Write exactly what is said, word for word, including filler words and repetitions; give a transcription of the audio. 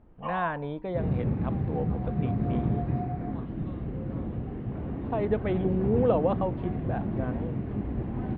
หน้านี้ก็ยังเห็นทำตัวปกติดีใครจะไปรู้หรอว่าเขาคิดแบบนั้น